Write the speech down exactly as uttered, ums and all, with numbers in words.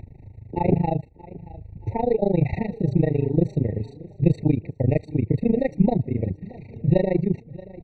I have, I have probably only half as many listeners this week or next week, or to the next month even, than I do